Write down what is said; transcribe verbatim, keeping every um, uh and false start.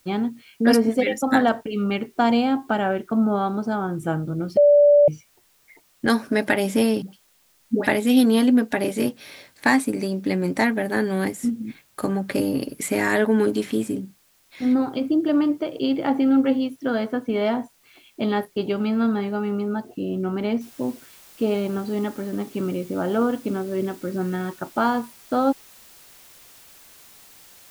mañana, los pero sí sería primeros como pasos. la primer tarea para ver cómo vamos avanzando, no sé. No, me parece, me parece genial y me parece fácil de implementar, ¿verdad? No es Ujú. como que sea algo muy difícil. No, es simplemente ir haciendo un registro de esas ideas en las que yo misma me digo a mí misma que no merezco, que no soy una persona que merece valor, que no soy una persona capaz, todo